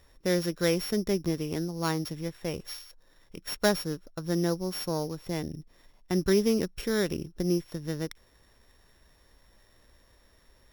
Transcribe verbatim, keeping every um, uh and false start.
There is a grace and dignity in the lines of your face, expressive of the noble soul within, and breathing of purity beneath the vivid